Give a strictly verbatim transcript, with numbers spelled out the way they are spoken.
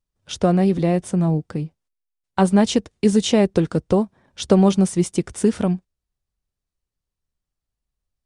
что она является наукой. А значит, изучает только то, что можно свести к цифрам.